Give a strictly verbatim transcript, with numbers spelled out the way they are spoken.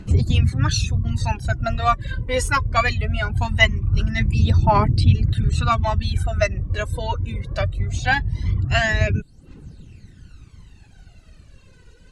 ikke informasjon sånn sett, men det var, vi snakket veldig mye om forventningene vi har til kurset, da, hva vi forventer å få ut av kurset. Eh,